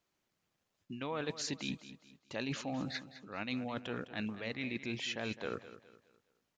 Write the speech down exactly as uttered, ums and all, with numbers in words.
No electricity, telephones, running water and very little shelter.